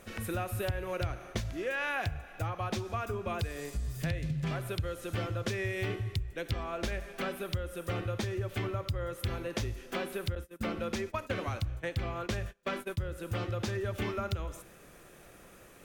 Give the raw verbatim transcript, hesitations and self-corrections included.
Selassie, I know that. Yeah, daba dooba dooba day. Hey, vice versa, Branda B. They call me vice versa, Branda B. You're full of personality. Vice versa, Branda B. What the hell? Hey, call me vice versa, Branda B. You're full of nuts.